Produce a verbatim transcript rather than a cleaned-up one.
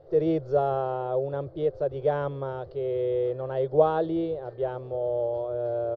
Caratterizza un'ampiezza di gamma che non ha eguali, abbiamo eh,